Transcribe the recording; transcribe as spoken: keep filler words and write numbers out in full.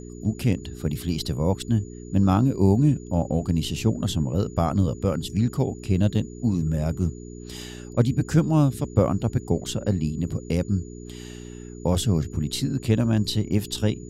ukendt for de fleste voksne, men mange unge og organisationer som Red Barnet og Børns Vilkår kender den udmærket. Og de er bekymrede for børn, der begår sig alene på appen. Også hos politiet kender man til F tre,